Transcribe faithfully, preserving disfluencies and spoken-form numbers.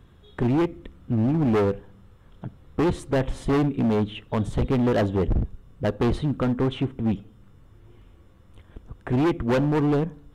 create new layer and paste that same image on second layer as well by pressing control shift V. Create one more layer